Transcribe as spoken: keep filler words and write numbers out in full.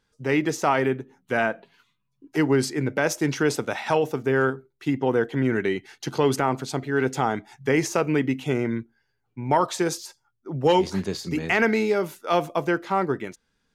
They decided that it was in the best interest of the health of their people, their community, to close down for some period of time. They suddenly became Marxists, woke, the enemy of, of, of their congregants.